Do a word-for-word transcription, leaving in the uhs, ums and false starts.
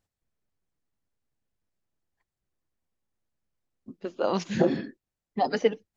بالظبط. لا بس